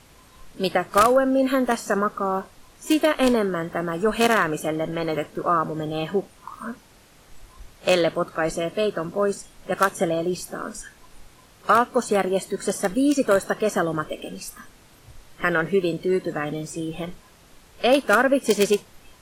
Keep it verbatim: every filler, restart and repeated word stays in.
Mitä kauemmin hän tässä makaa, sitä enemmän tämä jo heräämiselle menetetty aamu menee hukkaan. Elle potkaisee peiton pois ja katselee listaansa. Aakkosjärjestyksessä viisitoista kesälomatekemistä. Hän on hyvin tyytyväinen siihen. Ei tarvitsisi sit...